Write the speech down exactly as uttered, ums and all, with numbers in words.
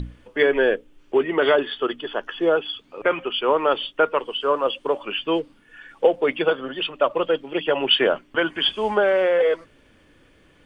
η οποία είναι πολύ μεγάλης ιστορικής αξίας, πέμπτος αιώνας, τέταρτος αιώνας π.Χ., όπου εκεί θα δημιουργήσουμε τα πρώτα υποβρύχια μουσεία. Ευελπιστούμε